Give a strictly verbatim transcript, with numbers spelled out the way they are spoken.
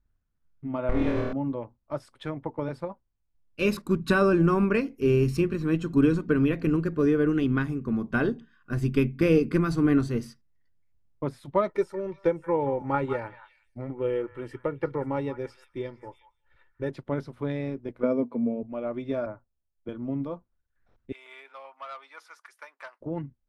Maravilla del mundo. ¿Has escuchado un poco de eso? He escuchado el nombre, eh, siempre se me ha hecho curioso, pero mira que nunca he podido ver una imagen como tal, así que, ¿qué, qué más o menos es? Pues se supone que es un templo maya, un- el principal templo maya de esos tiempos. De hecho, por eso fue declarado como maravilla del mundo. Y lo maravilloso es que está en Cancún.